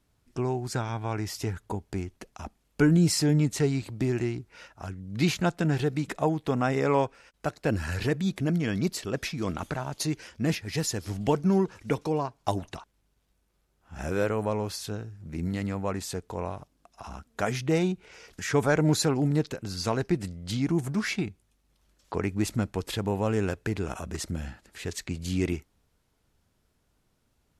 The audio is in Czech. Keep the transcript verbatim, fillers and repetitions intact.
Klouzávali z těch kopyt a plný silnice jich byly a když na ten hřebík auto najelo, tak ten hřebík neměl nic lepšího na práci, než že se vbodnul do kola auta. Heverovalo se, vyměňovaly se kola a každej šofér musel umět zalepit díru v duši. Kolik bychom potřebovali lepidla, aby jsme všechny díry